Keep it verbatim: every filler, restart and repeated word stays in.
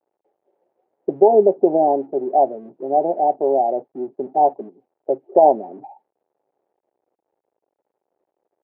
The boy looked around for the ovens and other apparatus used in alchemy, but saw none.